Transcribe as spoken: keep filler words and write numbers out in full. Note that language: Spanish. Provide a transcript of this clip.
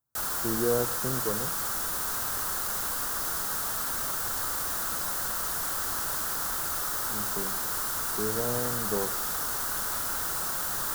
Tú llevas cinco, ¿no? Ok. Quedan dos.